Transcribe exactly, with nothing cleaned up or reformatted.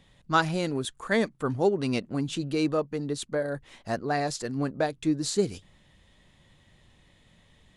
My hand was cramped from holding it when she gave up in despair at last and went back to the city.